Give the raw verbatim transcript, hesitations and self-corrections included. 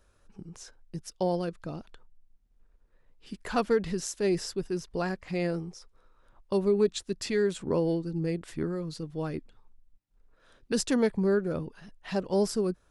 It's all I've got." He covered his face with his black hands, over which the tears rolled and made furrows of white. Mister McMurdo had also a